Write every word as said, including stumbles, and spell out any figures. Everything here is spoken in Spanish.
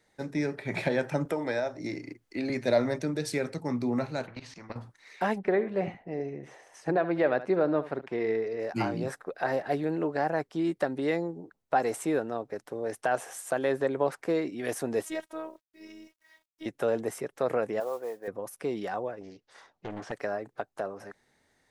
sentido que, que haya tanta humedad y, y literalmente un desierto con dunas larguísimas. Ah, increíble. Eh, suena muy llamativo, ¿no? Porque eh, había Sí, escu- hay, hay un lugar aquí también parecido, ¿no? Que tú estás, sales del bosque y ves un desierto y, y todo el desierto rodeado de, de bosque y agua y, y uno se queda impactado.